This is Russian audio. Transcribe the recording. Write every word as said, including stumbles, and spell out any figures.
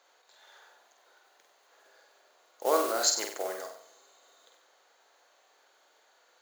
Он нас не понял.